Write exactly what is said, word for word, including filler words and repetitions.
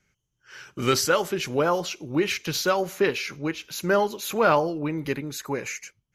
The selfish Welsh wish to sell fish, which smells swell when getting squished.